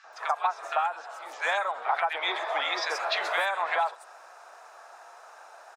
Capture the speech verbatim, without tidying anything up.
capacitadas, que fizeram academias de polícia, tiveram já